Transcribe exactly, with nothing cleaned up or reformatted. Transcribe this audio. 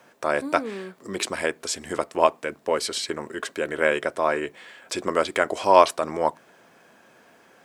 Tai että mm. miksi mä heittäisin hyvät vaatteet pois, jos siinä on yksi pieni reikä. Tai sitten mä myös ikään kuin haastan mua